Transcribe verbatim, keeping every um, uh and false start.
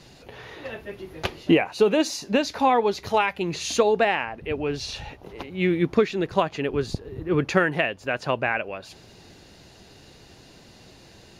fifty fifty. Yeah, so this this car was clacking so bad. It was, you, you push in the clutch and it was, it would turn heads. That's how bad it was.